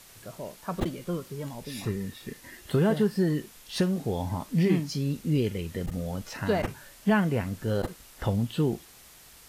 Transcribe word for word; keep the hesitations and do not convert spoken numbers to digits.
时候，他不是也都有这些毛病吗？是是，主要就是生活哈、哦、日积月累的摩擦、嗯，对，让两个同住